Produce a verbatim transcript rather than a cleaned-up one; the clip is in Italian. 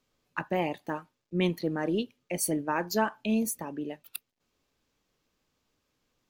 aperta, mentre Marie è selvaggia e instabile.